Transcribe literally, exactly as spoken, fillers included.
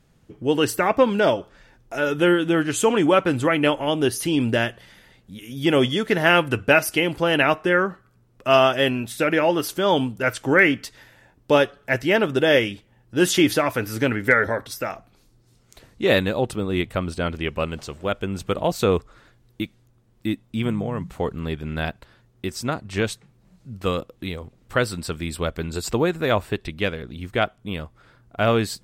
Will they stop him? No. Uh, there, there are just so many weapons right now on this team that, y- you know, you can have the best game plan out there uh, and study all this film. That's great. But at the end of the day, this Chiefs offense is going to be very hard to stop. Yeah, and ultimately it comes down to the abundance of weapons, but also, it, it, even more importantly than that, it's not just the, you know, presence of these weapons, it's the way that they all fit together. You've got, you know, I always